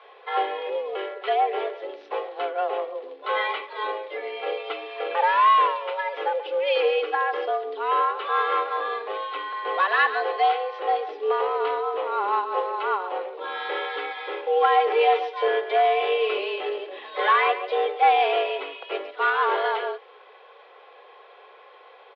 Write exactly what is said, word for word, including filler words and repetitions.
There is sorrow. Why some trees? Oh, why some trees are so tall, while others they stay small. Why is yesterday like today? It follows.